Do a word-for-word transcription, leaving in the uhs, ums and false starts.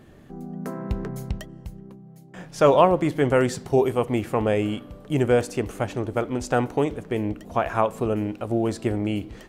So R R B's been very supportive of me from a university and professional development standpoint. They've been quite helpful and have always given me